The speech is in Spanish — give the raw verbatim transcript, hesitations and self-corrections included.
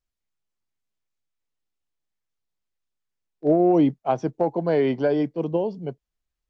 Uy, hace poco me vi Gladiator dos, me